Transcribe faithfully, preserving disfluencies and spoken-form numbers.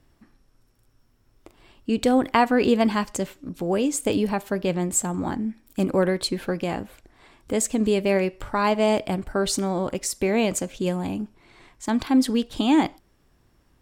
You don't ever even have to voice that you have forgiven someone in order to forgive. This can be a very private and personal experience of healing. Sometimes we can't